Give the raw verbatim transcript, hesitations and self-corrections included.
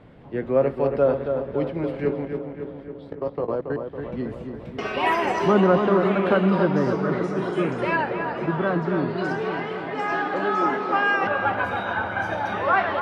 E agora falta oito minutos pro jogo. Mano, nós estamos usando a camisa, velho. Do Brasil.